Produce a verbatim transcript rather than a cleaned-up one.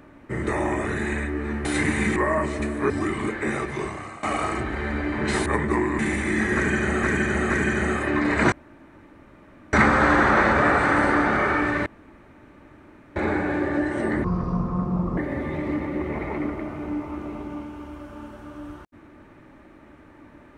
And I, the last will ever